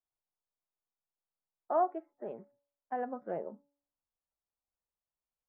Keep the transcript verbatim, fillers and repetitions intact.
Ok, está bien. Hablamos luego.